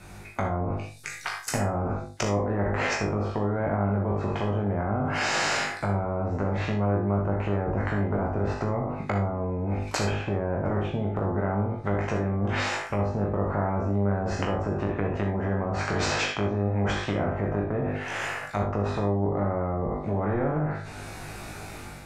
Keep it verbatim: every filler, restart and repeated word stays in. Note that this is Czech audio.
a, a to, jak se to spojuje, a nebo co tvořím já a s dalšíma lidma, tak je takový bratrstvo, um, což je roční program, ve kterém vlastně procházíme s dvaceti pěti mužema skrz čtyři mužský archetypy, a to jsou uh, warrior,